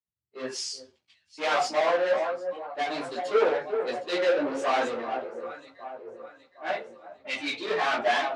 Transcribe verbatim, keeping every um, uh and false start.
is, see how small it is? That means the tool is bigger than the size of the tool. Right? And if you do have that,